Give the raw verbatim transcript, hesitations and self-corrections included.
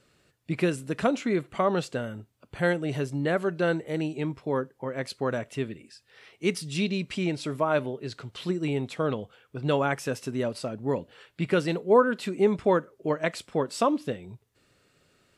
because the country of Parmerstan apparently has never done any import or export activities. Its G D P and survival is completely internal with no access to the outside world. Because in order to import or export something,